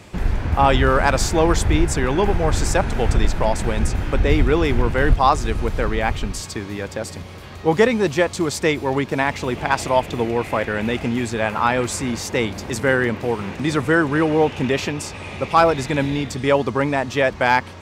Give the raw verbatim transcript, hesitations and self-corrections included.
Uh, you're at a slower speed, so you're a little bit more susceptible to these crosswinds, but they really were very positive with their reactions to the uh, testing. Well, getting the jet to a state where we can actually pass it off to the warfighter and they can use it at an I O C state is very important. These are very real-world conditions. The pilot is going to need to be able to bring that jet back